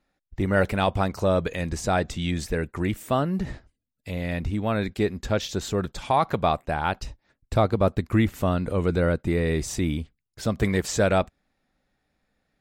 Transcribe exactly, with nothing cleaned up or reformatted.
the American Alpine Club and decide to use their grief fund. And he wanted to get in touch to sort of talk about that, talk about the grief fund over there at the A A C, something they've set up.